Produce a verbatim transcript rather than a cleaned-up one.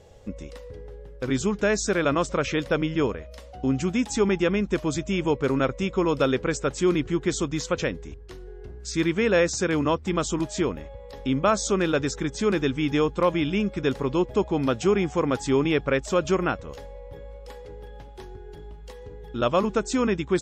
Risulta essere la nostra scelta migliore. Un giudizio mediamente positivo per un articolo dalle prestazioni più che soddisfacenti. Si rivela essere un'ottima soluzione. In basso nella descrizione del video trovi il link del prodotto con maggiori informazioni e prezzo aggiornato. La valutazione di questo